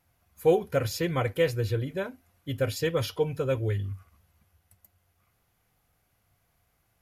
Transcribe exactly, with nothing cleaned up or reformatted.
Fou tercer marquès de Gelida i tercer vescomte de Güell.